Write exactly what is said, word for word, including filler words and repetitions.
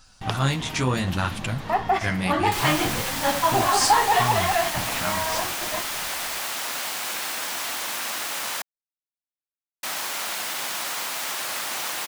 Behind joy and laughter, there may be a conflict, hopes, honor, and counts.